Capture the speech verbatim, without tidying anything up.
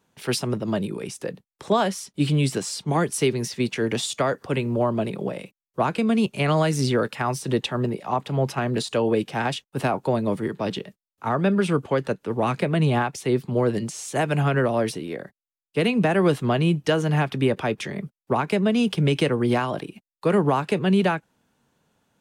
for some of the money wasted. Plus, you can use the Smart Savings feature to start putting more money away. Rocket Money analyzes your accounts to determine the optimal time to stow away cash without going over your budget. Our members report that the Rocket Money app saved more than seven hundred dollars a year. Getting better with money doesn't have to be a pipe dream. Rocket Money can make it a reality. Go to rocket money dot com